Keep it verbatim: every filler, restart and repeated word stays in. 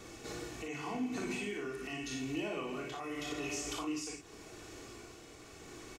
a home computer and to know Atari twenty-six